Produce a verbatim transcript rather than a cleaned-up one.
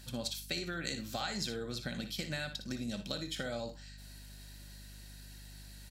His most favored advisor was apparently kidnapped, leaving a bloody trail